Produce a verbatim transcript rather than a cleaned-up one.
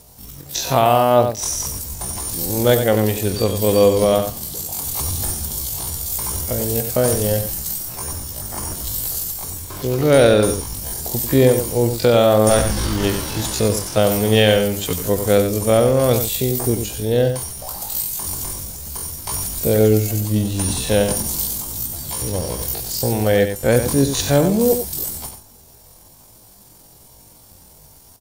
Czad. Mega mi się to podoba. Fajnie, fajnie. Które kupiłem ultra laki jakiś czas temu. Nie wiem, czy pokazywałem na odcinku, czy nie. To już widzicie. No, to są moje pety. Czemu?